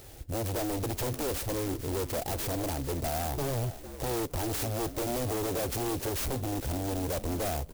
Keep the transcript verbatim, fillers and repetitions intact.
민주당원들이 절대 서로 이렇게 악수하면 안 된다. 네. 그 단식이 때문에 여러 가지 그 소비 감염이라든가